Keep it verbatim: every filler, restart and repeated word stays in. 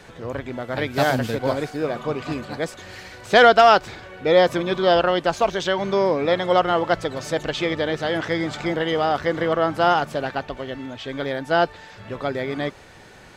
Horrekin bakarrik ja errespetua berezitu dela Corey Higgins, ez? Zero eta bat, bederatzi minutu eta berrogeita zortzi segundu lehenengo laurena bukatzeko. Ze presio egiten ez zaion Higgins Henry bada Henry borrantza, atzera katoko Shengaliarentzat, jokaldi eginek